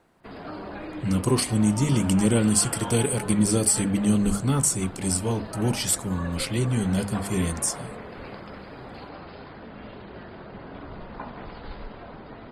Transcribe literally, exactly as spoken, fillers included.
На прошлой неделе Генеральный секретарь Организации Объединенных Наций призвал к творческому мышлению на конференции.